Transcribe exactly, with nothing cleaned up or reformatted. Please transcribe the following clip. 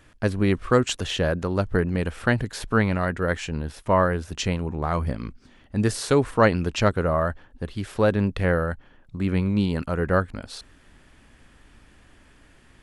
As we approached the shed, the leopard made a frantic spring in our direction as far as the chain would allow him, and this so frightened the chukadar that he fled in terror, leaving me in utter darkness.